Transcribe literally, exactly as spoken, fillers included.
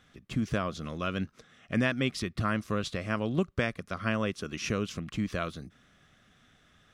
to two thousand eleven, and that makes it time for us to have a look back at the highlights of the shows from two thousand.